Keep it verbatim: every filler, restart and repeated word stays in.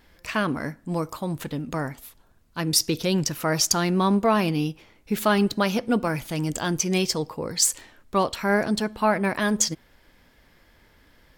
calmer, more confident birth. I'm speaking to first-time mum Bryony, who found my hypnobirthing and antenatal course brought her and her partner Anthony